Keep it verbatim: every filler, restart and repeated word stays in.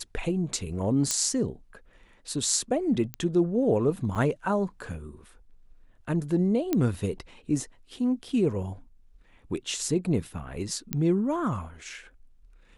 painting on silk, suspended to the wall of my alcove, and the name of it is Kinkiro, which signifies mirage.